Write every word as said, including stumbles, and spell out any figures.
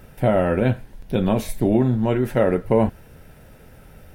Fæle, denne stolen må du fæle på.